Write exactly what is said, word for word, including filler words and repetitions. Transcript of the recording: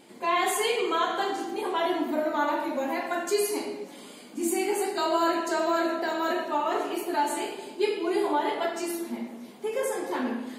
कैसे मात्र जितनी हमारी वर्णमाला के वर्ण है पच्चीस है, जिसे जैसे कवर, चवर, टवर, पवर, इस तरह से ये पूरे हमारे पच्चीस हैं, ठीक है, संख्या में।